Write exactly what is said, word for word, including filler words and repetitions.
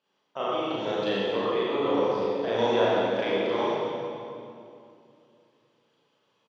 Ha vinto un argento e due bronzi ai Mondiali di Trento.